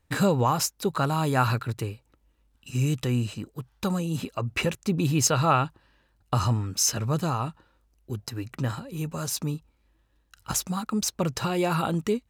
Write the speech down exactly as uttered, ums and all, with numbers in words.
गृहवास्तुकलायाः कृते एतैः उत्तमैः अभ्यर्थिभिः सह अहं सर्वदा उद्विग्नः एव अस्मि। अस्माकं स्पर्धायाः अन्ते